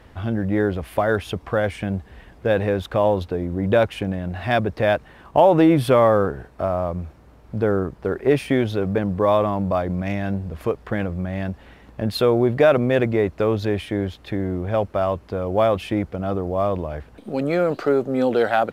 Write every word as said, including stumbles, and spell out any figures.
one hundred years of fire suppression that has caused a reduction in habitat. All these are um, they're, they're issues that have been brought on by man, the footprint of man. And so we've got to mitigate those issues to help out uh, wild sheep and other wildlife. When you improve mule deer habitat,